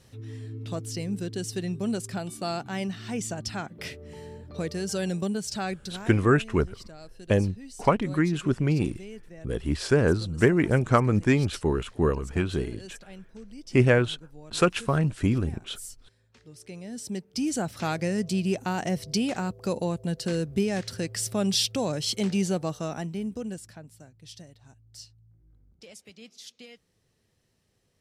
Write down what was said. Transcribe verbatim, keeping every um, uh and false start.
Trotzdem wird es für den Bundeskanzler ein heißer Tag. Heute sollen im Bundestag drei conversed with him and quite agrees with me that he says very uncommon things for a squirrel of his age. He has such fine feelings. Los ging es mit dieser Frage, die die AfD-Abgeordnete Beatrix von Storch in dieser Woche an den Bundeskanzler gestellt hat. Die S P D stellt